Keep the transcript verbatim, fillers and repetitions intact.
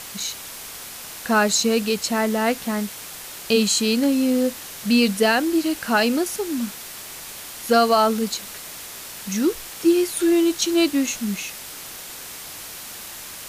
Karşıya geçerlerken eşeğin ayağı birdenbire kaymasın mı? Zavallıcık cup diye suyun içine düşmüş.